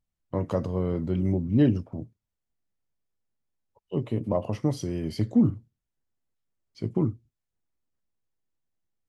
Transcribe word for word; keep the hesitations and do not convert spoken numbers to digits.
dans le cadre de l'immobilier, du coup. Ok, bah franchement, c'est c'est cool. C'est cool.